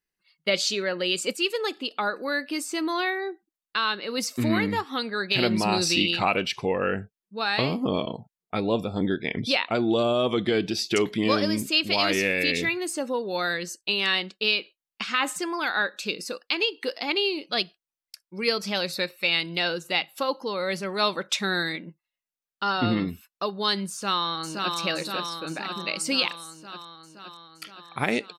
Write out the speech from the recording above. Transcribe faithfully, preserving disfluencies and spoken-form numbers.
that she released. It's even like the artwork is similar. Um, it was for mm. the Hunger Games kind of mossy movie. Cottagecore. What? Oh, I love the Hunger Games. Yeah. I love a good dystopian Well, it was safe. Y A. It was featuring the Civil Wars, and it has similar art too. So any any like real Taylor Swift fan knows that Folklore is a real return of mm-hmm. a one song, song of Taylor Swift's from back in the day. So yes. Song, I